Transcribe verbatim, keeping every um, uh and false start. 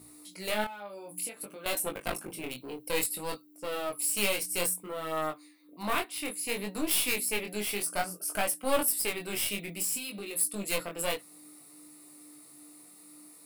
для всех, кто появляется на британском телевидении. То есть вот э, все, естественно, матчи, все ведущие, все ведущие Sky Sports, все ведущие би би си были в студиях обязательно.